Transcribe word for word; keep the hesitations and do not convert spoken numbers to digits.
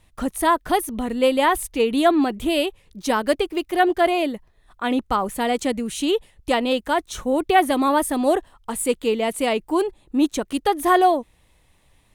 खचाखच भरलेल्या स्टेडियममध्ये जागतिक विक्रम करेल आणि पावसाळ्याच्या दिवशी त्याने एका छोट्या जमावासमोर असे केल्याचे ऐकून मी चकितच झालो.